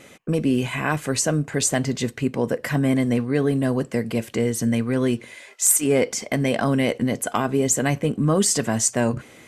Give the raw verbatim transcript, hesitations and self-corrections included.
maybe half or some percentage of people that come in and they really know what their gift is and they really see it and they own it and it's obvious. And I think most of us, though,